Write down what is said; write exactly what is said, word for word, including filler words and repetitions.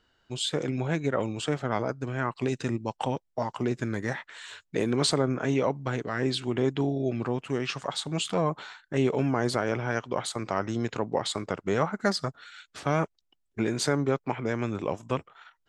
مس- المهاجر او المسافر على قد ما هي عقليه البقاء وعقليه النجاح. لان مثلا اي اب هيبقى عايز ولاده ومراته يعيشوا في احسن مستوى، اي ام عايزه عيالها ياخدوا احسن تعليم، يتربوا احسن تربيه، وهكذا. فالانسان بيطمح دايما للافضل.